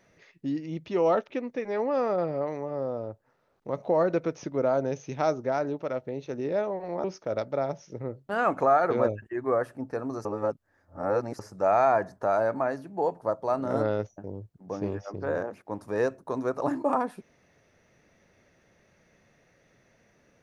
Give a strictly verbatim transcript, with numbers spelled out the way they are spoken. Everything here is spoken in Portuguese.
E, e pior porque não tem nenhuma uma, uma corda pra te segurar, né? Se rasgar ali o parapente ali é um luz, cara, abraço. Não, claro, Sei mas lá. eu digo, eu acho que em termos dessa elevador, ah, nem cidade, tá, é mais de boa, porque vai planando. Ah, sim, O bungee sim, jump sim. é, quando vê, quando vê tá lá embaixo.